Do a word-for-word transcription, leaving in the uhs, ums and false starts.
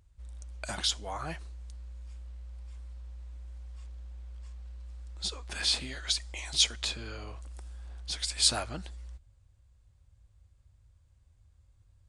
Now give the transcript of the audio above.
X Y. So this here is the answer to sixty-seven.